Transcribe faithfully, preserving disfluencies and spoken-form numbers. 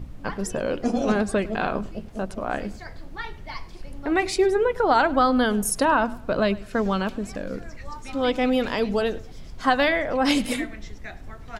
episode. And I was like, oh, that's why. And like she was in like a lot of well-known stuff, but like for one episode. So like I mean I wouldn't Heather like